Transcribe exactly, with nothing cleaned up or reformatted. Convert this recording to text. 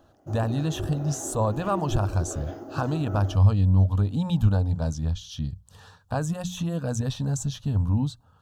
دلیلش خیلی ساده و مشخصه. همه بچه‌های نقره‌ای میدونن این قضیهش چیه. قضیهش چیه؟ قضیهش این هستش که امروز